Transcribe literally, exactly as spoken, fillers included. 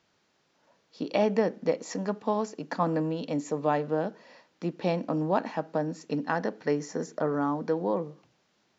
he added that Singapore's economy and survival depend on what happens in other places around the world